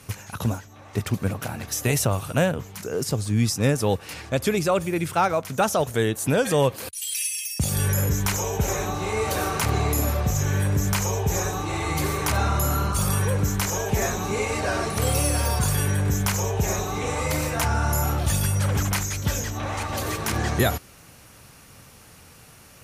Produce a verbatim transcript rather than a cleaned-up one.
Ach, guck mal, der tut mir doch gar nichts. Der ist doch, ne, der ist doch süß, ne, so. Natürlich ist auch wieder die Frage, ob du das auch willst, ne, so. Ja.